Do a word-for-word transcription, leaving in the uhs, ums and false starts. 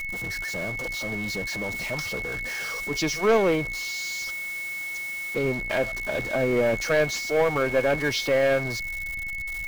For example, Celanese X M L templater, which is really a, a, a, a transformer that understands